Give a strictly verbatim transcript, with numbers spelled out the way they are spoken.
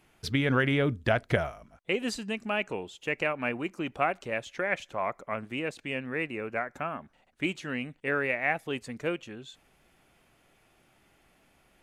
S B N radio dot com. Hey, this is Nick Michaels. Check out my weekly podcast, Trash Talk, on V S B N radio dot com, featuring area athletes and coaches.